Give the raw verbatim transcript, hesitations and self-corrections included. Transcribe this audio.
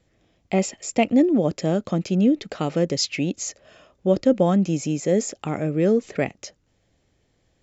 as stagnant water continues to cover the streets waterborne diseases are a real threat